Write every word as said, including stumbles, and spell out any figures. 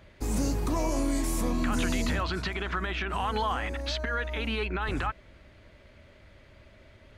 Concert details and ticket information online. Spirit eight eight nine dot com